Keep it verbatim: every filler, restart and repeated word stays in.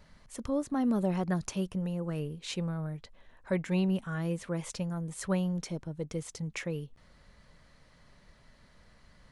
"Suppose my mother had not taken me away," she murmured, her dreamy eyes resting on the swaying tip of a distant tree.